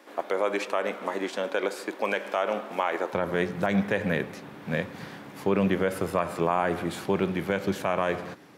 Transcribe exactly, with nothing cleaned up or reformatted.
Apesar de estarem mais distantes, elas se conectaram mais através da internet, né? Foram diversas as lives, foram diversos sarais